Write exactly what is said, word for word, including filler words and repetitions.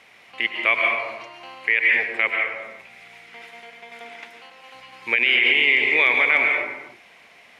TikTok Facebook ครับมื้อนี้มีงัวมานำ